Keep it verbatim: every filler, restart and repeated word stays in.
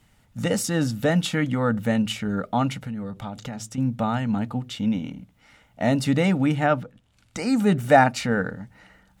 This is Venture Your Adventure Entrepreneur Podcasting by Michael Cheney. And today we have David Vatcher.